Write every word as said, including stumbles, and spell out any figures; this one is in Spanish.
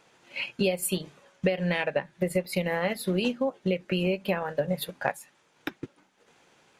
Y así, Bernarda, decepcionada de su hijo, le pide que abandone su casa.